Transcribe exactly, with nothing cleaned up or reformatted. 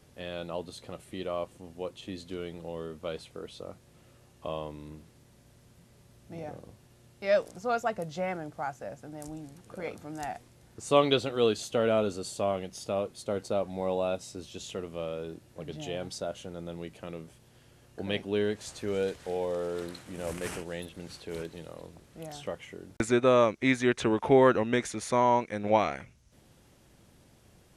and I'll just kind of feed off of what she's doing or vice versa. Um, yeah. You know. Yeah, so it's like a jamming process, and then we create yeah. from that. The song doesn't really start out as a song. It st starts out more or less as just sort of a like a jam, jam session, and then we kind of will make lyrics to it, or you know, make arrangements to it. You know, yeah. structured. Is it um, easier to record or mix a song, and why?